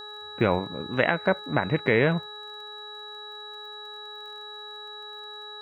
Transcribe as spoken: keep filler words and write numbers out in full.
kiểu vẽ các bản thiết kế không?